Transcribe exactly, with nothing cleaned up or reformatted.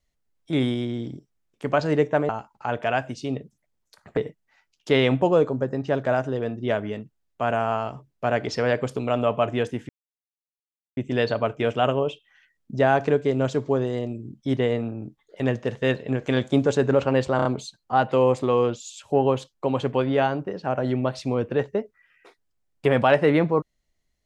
y que pasa directamente a Alcaraz y Sinner. Que un poco de competencia a Alcaraz le vendría bien para, para que se vaya acostumbrando a partidos difíciles, a partidos largos. Ya creo que no se pueden ir en, en el tercer, en el, en el quinto set de los Grand Slams a todos los juegos como se podía antes. Ahora hay un máximo de trece, que me parece bien por